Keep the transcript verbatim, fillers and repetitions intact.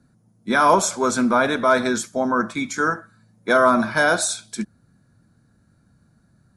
Jauss was invited by his former teacher Gerhard Hesse to